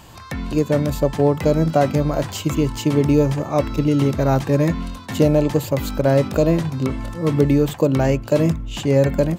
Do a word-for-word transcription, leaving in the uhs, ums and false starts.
ठीक है, हमें सपोर्ट करें ताकि हम अच्छी सी अच्छी वीडियोस आपके लिए लेकर आते रहें। चैनल को सब्सक्राइब करें, वीडियोस को लाइक करें, शेयर करें।